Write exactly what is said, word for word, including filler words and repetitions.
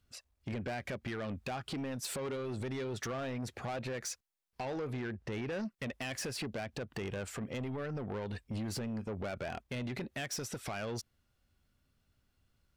You can back up your own documents, photos, videos, drawings, projects, all of your data, and access your backed up data from anywhere in the world using the web app. And you can access the files